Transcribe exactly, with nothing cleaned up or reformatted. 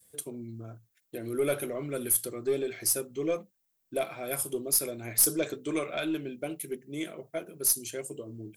هم يعملوا لك العملة الافتراضية للحساب دولار، لا هياخدوا مثلا، هيحسب لك الدولار اقل من البنك بجنيه او حاجة، بس مش هياخدوا عمولة.